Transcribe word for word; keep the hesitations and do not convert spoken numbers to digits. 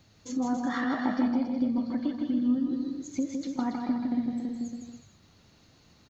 was have attended Democratic Union Party conferences.